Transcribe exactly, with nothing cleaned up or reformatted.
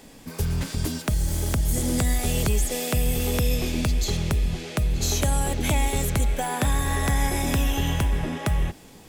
Edge, sharp as goodbye.